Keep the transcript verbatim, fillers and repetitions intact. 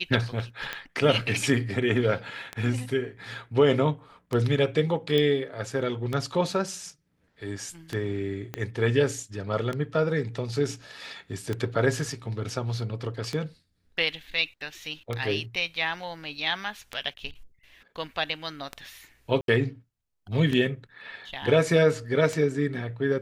Claro que sí, querida. Este, bueno, pues mira, tengo que hacer algunas cosas, Ujú. este, entre ellas llamarle a mi padre. Entonces, este, ¿te parece si conversamos en otra ocasión? Perfecto, sí. Ok, Ahí te llamo o me llamas para que comparemos notas. ok, muy Ok, bien. chao. Gracias, gracias, Dina. Cuídate.